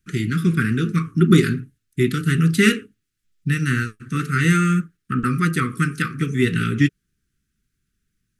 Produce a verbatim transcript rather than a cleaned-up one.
thì nó không phải là nước nước biển thì tôi thấy nó chết, nên là tôi thấy uh, nó đóng vai trò quan trọng trong việc uh, duy